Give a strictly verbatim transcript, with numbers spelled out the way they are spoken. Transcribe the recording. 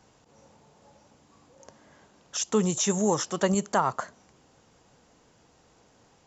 что ничего что то не так